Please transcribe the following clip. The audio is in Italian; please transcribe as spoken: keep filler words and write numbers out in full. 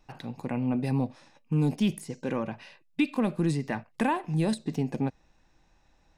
ancora non abbiamo notizie per ora. Piccola curiosità, tra gli ospiti internazionali